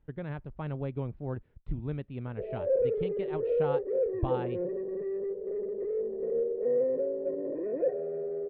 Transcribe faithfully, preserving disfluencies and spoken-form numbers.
They're going to have to find a way going forward to limit the amount of shots. They can't get outshot by